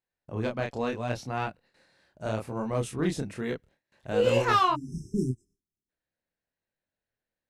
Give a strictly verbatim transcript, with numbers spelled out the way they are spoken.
We got back late last night uh, from our most recent trip. Uh,